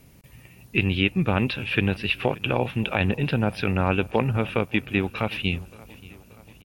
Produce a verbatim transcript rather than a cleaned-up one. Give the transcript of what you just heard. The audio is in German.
In jedem Band findet sich fortlaufend eine internationale Bonhoeffer-Bibliographie.